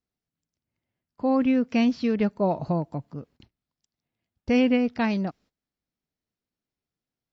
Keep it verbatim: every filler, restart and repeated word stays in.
交流研修旅行報告。定例会の